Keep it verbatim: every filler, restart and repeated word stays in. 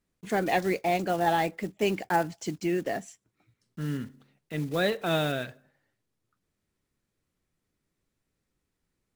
from every angle that I could think of to do this. Mm. And what, uh,